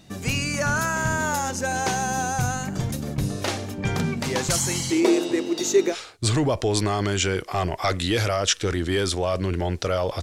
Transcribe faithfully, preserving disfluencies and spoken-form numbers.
Viaja. Viaja sem ter tempo de chegar. Zhruba poznáme, že áno, ak je hráč, ktorý vie zvládnuť Montreal a